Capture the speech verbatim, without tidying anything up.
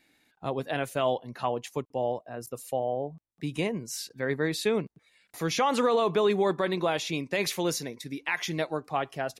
uh, with N F L and college football as the fall begins very, very soon. For Sean Zerillo, Billy Ward, Brendan Glasheen, thanks for listening to the Action Network podcast.